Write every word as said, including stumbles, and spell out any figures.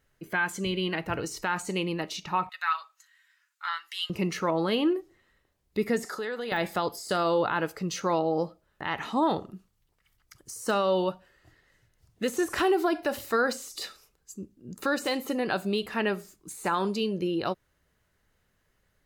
fascinating. I thought it was fascinating that she talked about um, being controlling, because clearly I felt so out of control at home. So this is kind of like the first first incident of me kind of sounding the